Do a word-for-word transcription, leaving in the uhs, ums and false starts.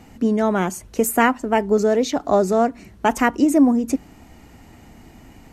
بینام است که ثبت و گزارش آزار و تبعیض محیط